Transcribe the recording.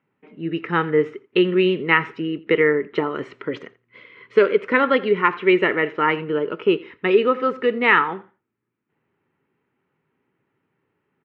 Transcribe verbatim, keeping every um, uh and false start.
you become this angry, nasty, bitter, jealous person. So it's kind of like you have to raise that red flag and be like, okay, my ego feels good now.